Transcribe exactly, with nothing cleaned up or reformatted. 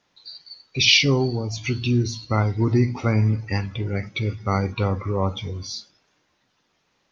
The show was produced by Woody Kling and directed by Doug Rogers.